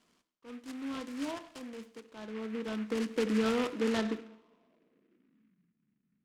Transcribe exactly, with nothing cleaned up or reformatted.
Continuaría en este cargo durante el período de la dictadura.